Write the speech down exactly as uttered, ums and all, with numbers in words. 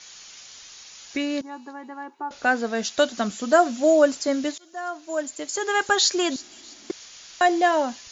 Вперед, давай, давай, показывай, что ты там с удовольствием, без удовольствия. Все, давай, пошли. Аля.